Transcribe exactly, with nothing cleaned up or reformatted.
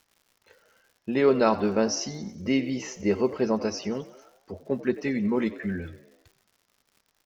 Léonard de Vinci dévisse des représentations pour compléter une molécule.